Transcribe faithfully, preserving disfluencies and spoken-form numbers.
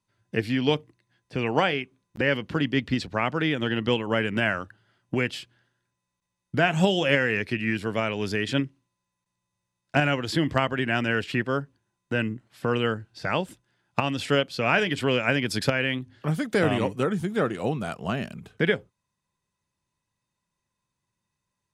If you look to the right, they have a pretty big piece of property, and they're going to build it right in there, which that whole area could use revitalization. And I would assume property down there is cheaper than further south on the Strip. So I think it's really, I think it's exciting. I think they already, um, own, they already think they already own that land. They do.